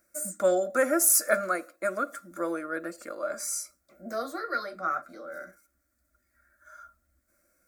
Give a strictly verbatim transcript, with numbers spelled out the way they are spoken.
bulbous, and, like, it looked really ridiculous. Those were really popular.